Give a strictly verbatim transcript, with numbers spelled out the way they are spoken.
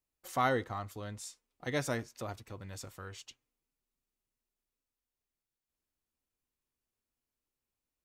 Fiery Confluence. I guess I still have to kill the Nissa first.